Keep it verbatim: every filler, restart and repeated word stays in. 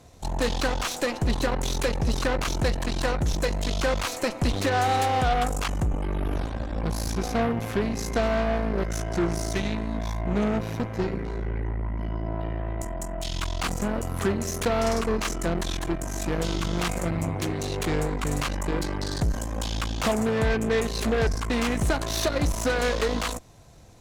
dich ab, stech dich ab, stech dich ab, stech dich ab, stech dich ab, stech dich ab. Es ist ein Freestyle exklusiv nur für dich. Der Freestyle ist ganz speziell an dich gerichtet. Komm mir nicht mit dieser Scheiße, ich